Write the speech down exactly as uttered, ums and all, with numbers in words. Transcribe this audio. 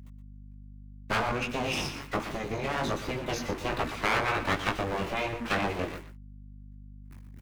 Aber richtig, auf die hier so viel diskutierte Frage der Kategorien keine Lüge.